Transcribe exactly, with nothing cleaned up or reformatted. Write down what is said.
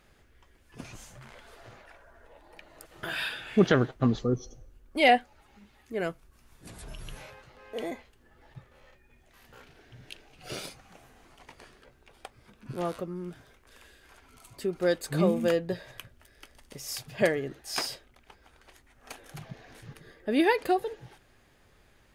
Whichever comes first. Yeah. You know. Eh. Welcome to Brit's COVID mm. experience. Have you had COVID?